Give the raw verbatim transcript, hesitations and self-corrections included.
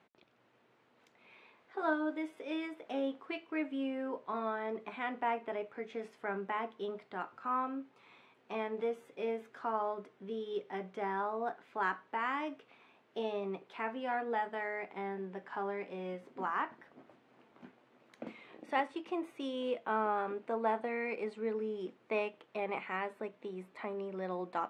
Hello, this is a quick review on a handbag that I purchased from bag inc dot com, and this is called the Adele Flap Bag in caviar leather, and the color is black. So as you can see, um, the leather is really thick and it has like these tiny little dots